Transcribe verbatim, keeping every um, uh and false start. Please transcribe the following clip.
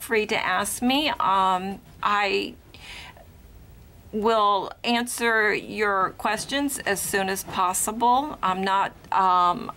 free to ask me. Um, I will answer your questions as soon as possible. I'm not, um,